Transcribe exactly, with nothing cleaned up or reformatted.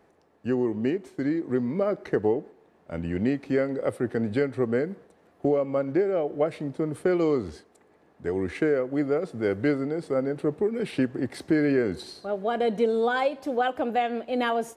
You will meet three remarkable and unique young African gentlemen who are Mandela Washington Fellows. They will share with us their business and entrepreneurship experience. Well, what a delight to welcome them in our